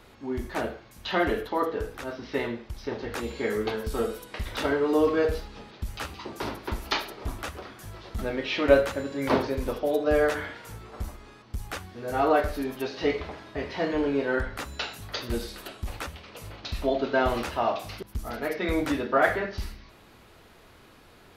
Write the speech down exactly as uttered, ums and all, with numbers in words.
we kind of turned it, torqued it. That's the same same technique here. We're going to sort of turn it a little bit. And then make sure that everything goes in the hole there. And then I like to just take a ten millimeter and just bolt it down on top. Alright, next thing will be the brackets.